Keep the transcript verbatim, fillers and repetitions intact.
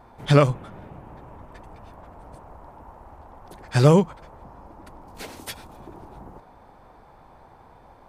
hello hello